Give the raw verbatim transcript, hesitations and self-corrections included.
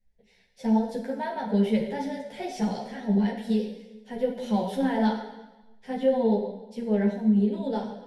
小猴子跟妈妈过去，但是太小了，它很顽皮，它就跑出来了，它就结果然后迷路了。